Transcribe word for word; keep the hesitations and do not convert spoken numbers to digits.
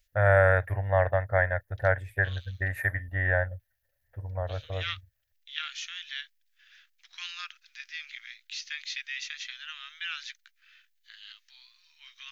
e, durumlardan kaynaklı tercihlerimizin değişebildiği yani durumlarda Ya kalabilir. ya şöyle bu konular dediğim gibi kişiden kişiye değişen şeyler ama ben birazcık e, bu uygulama